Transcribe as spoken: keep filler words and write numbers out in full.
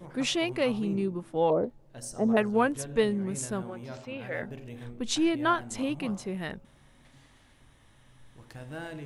Grushenka he knew before, and had once been with someone to see her, but she had not taken to him.